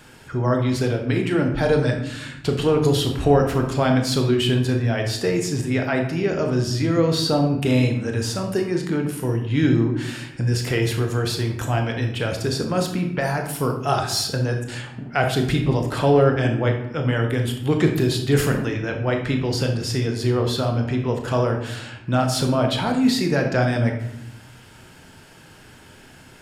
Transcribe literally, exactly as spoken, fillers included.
who argues that a major impediment to political support for climate solutions in the United States is the idea of a zero-sum game, that if something is good for you, in this case reversing climate injustice, it must be bad for us, and that actually people of color and white Americans look at this differently, that white people tend to see a zero-sum and people of color not so much. How do you see that dynamic